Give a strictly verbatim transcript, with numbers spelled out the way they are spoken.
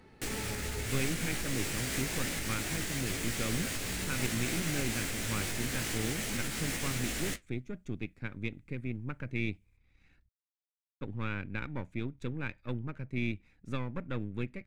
Với hai trăm mười sáu phiếu thuận và hai trăm mười phiếu chống, Hạ viện Mỹ nơi Đảng Cộng hòa chiếm đa số đã thông qua nghị quyết phế truất Chủ tịch Hạ viện Kevin McCarthy. Cộng hòa đã bỏ phiếu chống lại ông McCarthy do bất đồng với cách